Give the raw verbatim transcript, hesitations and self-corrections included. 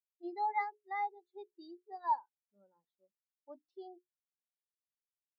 你都让斯莱特吹笛子了。诺拉说，我听